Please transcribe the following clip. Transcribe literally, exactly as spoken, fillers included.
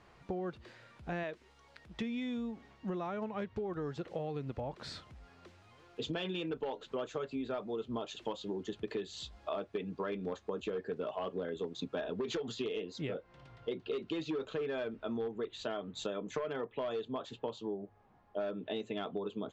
board. Uh, do you rely on outboard, or is it all in the box? It's mainly in the box, but I try to use outboard as much as possible, just because I've been brainwashed by Joker that hardware is obviously better, which obviously it is. Yeah. But it, it gives you a cleaner and more rich sound. So I'm trying to apply as much as possible, um, anything outboard as much